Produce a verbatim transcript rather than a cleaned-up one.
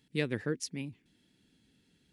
The other hurts me.